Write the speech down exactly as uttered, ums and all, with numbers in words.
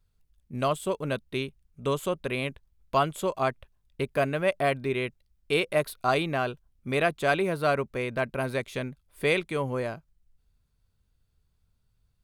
ਨੌਂ ਸੌ ਉਨੱਤੀ, ਦੋ ਸੌ ਤਰੇਂਹਠ, ਪੰਜ ਸੌ ਅੱਠ, ਇਕੱਨਵੇਂ at the rate A X ਆਈ ਨਾਲ ਮੇਰਾ ਚਾਲ੍ਹੀ ਹਜ਼ਾਰ ਰੁਪਏ ਦਾ ਟ੍ਰਾਂਜ਼ੈਕਸ਼ਨ ਫੇਲ ਕਿਉਂ ਹੋਇਆ?